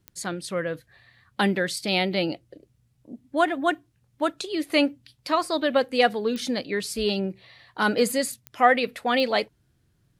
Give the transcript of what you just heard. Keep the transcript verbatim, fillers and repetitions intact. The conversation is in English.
some sort of understanding. What what what do you think? Tell us a little bit about the evolution that you're seeing. Um, is this Party of twenty like